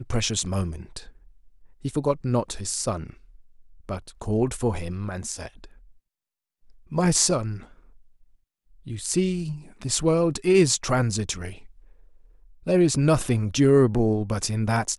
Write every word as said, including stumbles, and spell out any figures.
a precious moment. He forgot not his son, but called for him and said, "My son, you see, this world is transitory. There is nothing durable but in that